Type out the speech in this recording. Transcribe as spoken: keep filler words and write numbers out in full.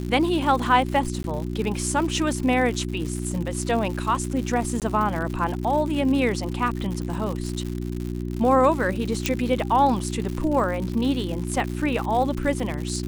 Then he held high festival, giving sumptuous marriage feasts and bestowing costly dresses of honor upon all the emirs and captains of the host. Moreover, he distributed alms to the poor and needy and set free all the prisoners.